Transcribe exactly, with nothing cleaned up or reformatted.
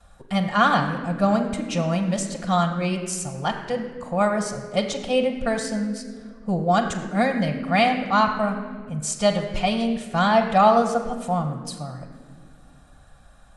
and I are going to join Mister Conread's selected chorus of educated persons who want to earn their grand opera instead of paying five dollars a performance for it.